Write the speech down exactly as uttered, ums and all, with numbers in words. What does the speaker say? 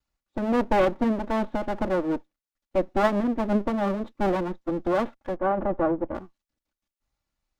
són molt pocs i han d'acabar ser recorreguts, i actualment presenten alguns problemes puntuals que cal resoldre.